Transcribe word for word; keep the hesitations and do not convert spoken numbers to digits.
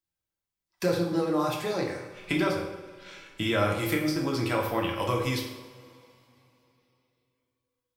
doesn't live in Australia. He doesn't. He uh, he famously lives in California, although he's